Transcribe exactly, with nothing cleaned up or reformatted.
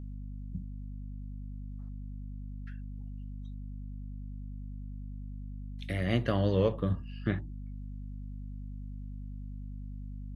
É, então, ô louco.